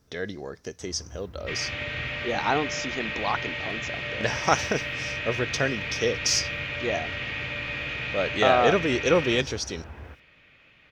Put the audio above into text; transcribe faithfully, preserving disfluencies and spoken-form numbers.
dirty work that Taysom Hill does. Yeah, I don't see him blocking punts out there. Or returning kicks. Yeah. But yeah, uh, it'll be it'll be interesting.